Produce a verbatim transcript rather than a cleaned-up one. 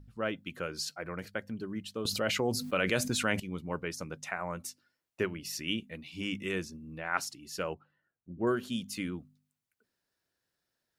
right? Because I don't expect him to reach those thresholds. But I guess this ranking was more based on the talent that we see, and he is nasty. So were he to